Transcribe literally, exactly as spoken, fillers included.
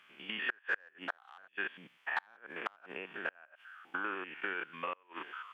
he just said, yeah, I just haven't gotten into that really good mode